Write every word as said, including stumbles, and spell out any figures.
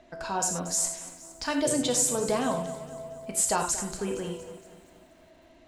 or cosmos, time doesn't just slow down, it stops completely.